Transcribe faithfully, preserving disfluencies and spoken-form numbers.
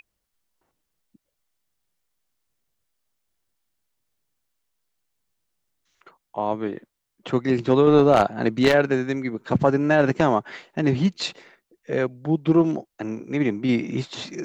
Abi çok ilginç olurdu da hani bir yerde dediğim gibi kafa dinlerdik ama hani hiç e, bu durum hani ne bileyim bir hiç